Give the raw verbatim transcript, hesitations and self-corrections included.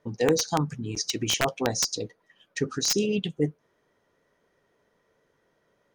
of those companies to be shortlisted to proceed with